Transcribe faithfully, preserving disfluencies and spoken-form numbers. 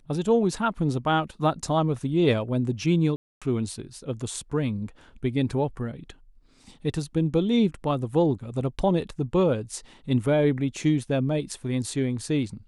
as it always happens about that time of the year when the genial influences of the spring begin to operate. It has been believed by the vulgar that upon it the birds invariably choose their mates for the ensuing season,